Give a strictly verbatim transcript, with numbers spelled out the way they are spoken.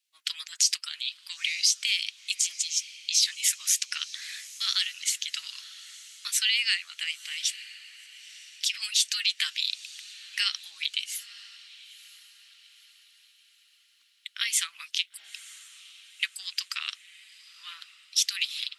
お友達とかに合流して一日一緒に過ごすとかはあるんですけど、まあ、それ以外はだいたい基本一人旅が多いです。愛さんは結構旅行とかは一人